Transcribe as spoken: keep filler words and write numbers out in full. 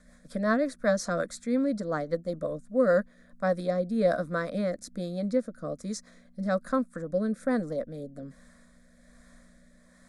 cannot express how extremely delighted they both were by the idea of my aunt's being in difficulties, and how comfortable and friendly it made them.